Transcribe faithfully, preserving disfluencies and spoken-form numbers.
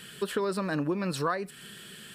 Culturalism and women's rights